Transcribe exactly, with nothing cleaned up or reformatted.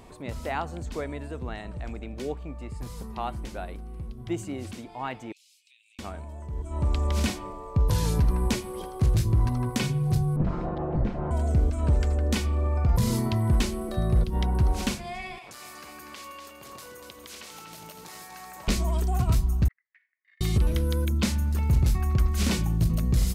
It's me a thousand square metres of land and within walking distance to Parsley Bay. This is the ideal home.